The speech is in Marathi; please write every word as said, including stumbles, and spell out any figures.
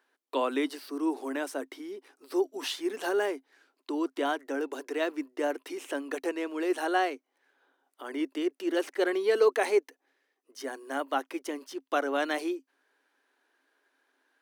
कॉलेज सुरू होण्यासाठी जो उशीर झालाय तो त्या दळभद्र्या विद्यार्थी संघटनेमुळे झालाय आणि ते तिरस्करणीय लोक आहेत, ज्यांना बाकीच्यांची पर्वा नाही.